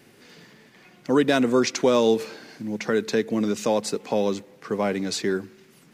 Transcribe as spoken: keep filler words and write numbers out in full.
I'll read down to verse twelve, and we'll try to take one of the thoughts that Paul is providing us here.